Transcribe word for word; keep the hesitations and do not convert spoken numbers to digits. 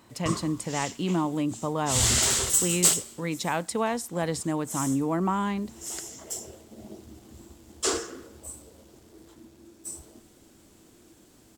attention to that email link below. Please reach out to us. Let us know what's on your mind.